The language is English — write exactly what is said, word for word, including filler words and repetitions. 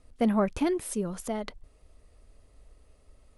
Then Hortensio said,